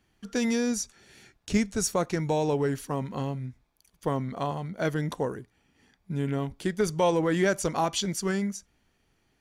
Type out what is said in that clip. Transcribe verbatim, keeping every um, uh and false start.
thing is, keep this fucking ball away from um from um Evan Corey. You know, keep this ball away. You had some option swings.